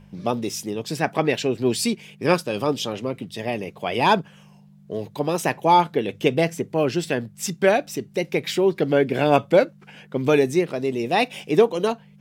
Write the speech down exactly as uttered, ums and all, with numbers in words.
une bande dessinée. Donc ça, c'est la première chose. Mais aussi, évidemment, c'est un vent de changement culturel incroyable. On commence à croire que le Québec, c'est pas juste un petit peuple, c'est peut-être quelque chose comme un grand peuple, comme va le dire René Lévesque. Et donc, on a